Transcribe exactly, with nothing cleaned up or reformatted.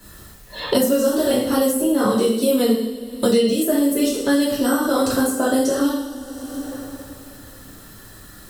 insbesondere in Palästina und in Jemen, und in dieser Hinsicht eine klare und transparente Haltung.